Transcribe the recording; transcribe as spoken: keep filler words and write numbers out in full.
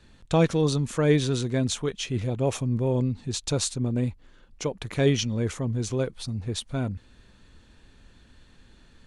Titles and phrases against which he had often borne his testimony dropped occasionally from his lips and his pen.